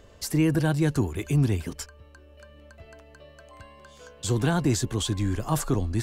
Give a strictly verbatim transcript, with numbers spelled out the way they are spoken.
Streer de radiatoren inregelt. Zodra deze procedure afgerond is,